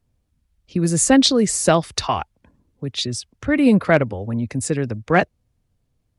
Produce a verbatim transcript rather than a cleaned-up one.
He was essentially self-taught, which is pretty incredible when you consider the breadth